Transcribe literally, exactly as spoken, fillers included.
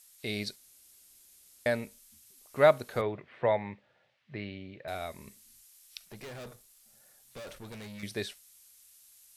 is and grab the code from the um, the GitHub, but we're going to use this